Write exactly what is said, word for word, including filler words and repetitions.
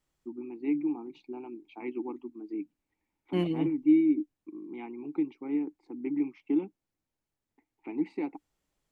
وبمزاجي وما اعملش اللي انا مش عايزه برضه بمزاجي. فانت امم عارف دي يعني ممكن شويه تسبب لي مشكله. فنفسي